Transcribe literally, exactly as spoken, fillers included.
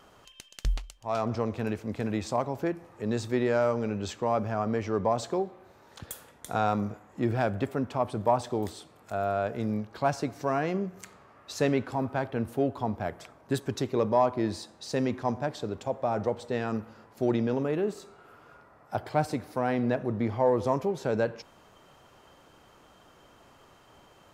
Hi, I'm John Kennedy from Kennedy Cycle Fit. In this video, I'm going to describe how I measure a bicycle. Um, you have different types of bicycles uh, in classic frame, semi-compact and full compact. This particular bike is semi-compact, so the top bar drops down forty millimeters. A classic frame, that would be horizontal, so that